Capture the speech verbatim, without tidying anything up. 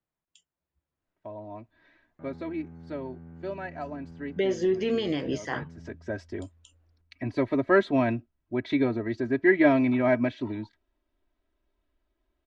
follow along. But so he, so Phil Knight outlines three به زودی می نویسم. To success to. And so for the first one, which he goes over, he says, if you're young and you don't have much to lose,